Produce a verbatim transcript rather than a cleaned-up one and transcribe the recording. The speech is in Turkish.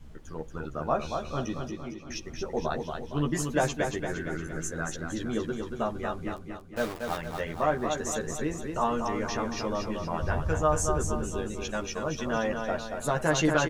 Tropları da var. Önce geçmişteki olay. Bunu biz flashback'te görüyoruz mesela. İşte yirmi yıldır yıldırlanmayan bir Valentine Day var ve işte sebebi daha önce yaşanmış olan bir maden kazası ve bunun üzerine işlenmiş olan cinayetler. Zaten şey ben